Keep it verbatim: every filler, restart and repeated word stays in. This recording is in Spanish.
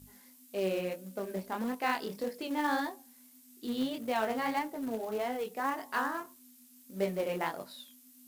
eh, donde estamos acá y estoy obstinada y de ahora en adelante me voy a dedicar a vender helados.